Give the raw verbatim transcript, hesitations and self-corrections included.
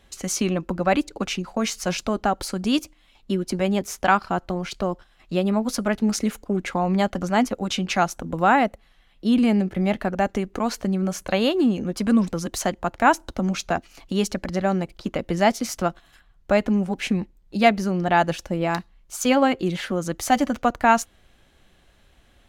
сильно поговорить, очень хочется что-то обсудить, и у тебя нет страха о том, что я не могу собрать мысли в кучу, а у меня так, знаете, очень часто бывает. Или, например, когда ты просто не в настроении, но тебе нужно записать подкаст, потому что есть определенные какие-то обязательства. Поэтому, в общем, я безумно рада, что я села и решила записать этот подкаст.